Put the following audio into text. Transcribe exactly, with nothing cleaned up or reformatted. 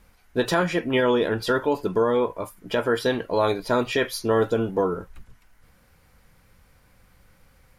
The township nearly encircles the borough of Jefferson along the township's northern border.